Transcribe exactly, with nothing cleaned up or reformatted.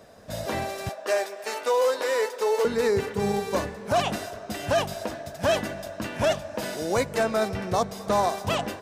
ده انت تقولك تقولك طوبة هي هي هي هي وكمان نطة